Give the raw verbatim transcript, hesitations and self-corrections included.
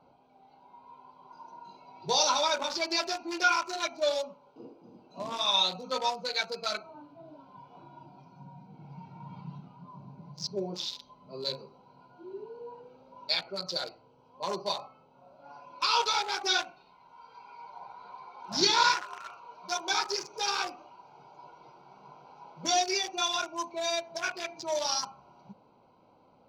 বল হাওয়ায় ভাসিয়ে দিয়েছেন, ফিল্ডার আছেন একজন। দুটো বাউন্সে গেছে তার। এক রান চাই। মারুফা আউট হয়ে গেছেন। Yes! The match is tied! বেরিয়ে যাওয়ার মুখে ব্যাটের ছোঁয়া।